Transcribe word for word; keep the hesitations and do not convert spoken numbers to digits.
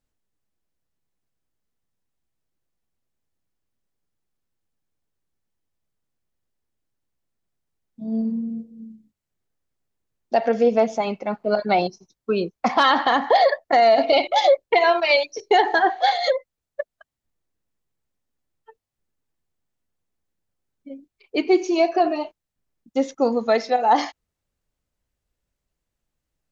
Hum, dá pra viver sem tranquilamente, tipo isso. É, realmente. E tu tinha como. Desculpa, pode falar.